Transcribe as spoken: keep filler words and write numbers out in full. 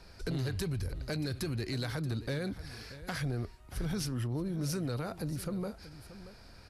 انها تبدا انها تبدا الى حد الان احنا في الحزب الجمهوري مازلنا نرى اللي فما